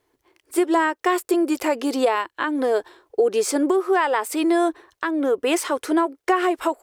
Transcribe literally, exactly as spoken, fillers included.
जेब्ला कास्टिं दिथागिरिया आंनो अ'डिशनबो होआलासैनो आंनो बे सावथुनाव गाहाय फावखौ